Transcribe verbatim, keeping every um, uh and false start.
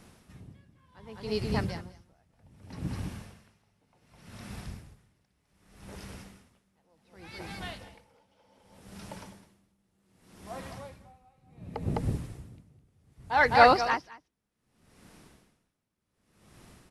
I think you need to come down. There it goes.